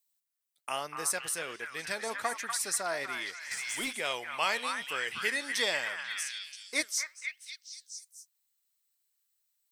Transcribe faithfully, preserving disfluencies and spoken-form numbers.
On this episode of Nintendo Cartridge Society, we go mining for hidden gems. It's